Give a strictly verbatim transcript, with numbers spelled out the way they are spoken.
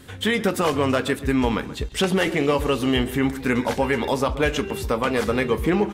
Czyli to, co oglądacie w tym momencie. Przez making of rozumiem film, w którym opowiem o zapleczu powstawania danego filmu